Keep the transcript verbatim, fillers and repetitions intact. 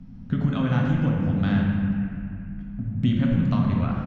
คือคุณเอาเวลาที่บ่นผมมาบีบให้ผมตอบดีกว่า